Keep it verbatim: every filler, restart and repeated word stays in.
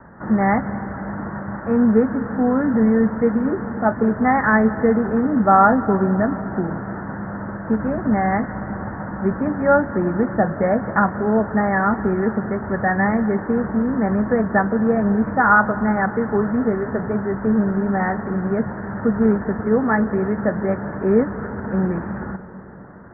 Next, in which school do you study? तो आपको लिखना है I study in बाल गोविंदम school. ठीक है. Next, which is your favorite subject? आपको अपना यहाँ favorite subject बताना है. जैसे कि मैंने तो एग्जाम्पल दिया इंग्लिश का, आप अपना यहाँ पे कोई भी favorite subject जैसे Hindi, maths, E V S कुछ भी लिख सकते हो. My favorite subject is English.